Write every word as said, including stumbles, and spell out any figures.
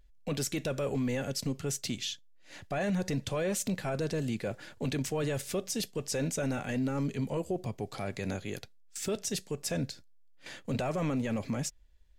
Und es geht dabei um mehr als nur Prestige. Bayern hat den teuersten Kader der Liga und im Vorjahr vierzig Prozent seiner Einnahmen im Europapokal generiert. vierzig Prozent. Und da war man ja noch Meister.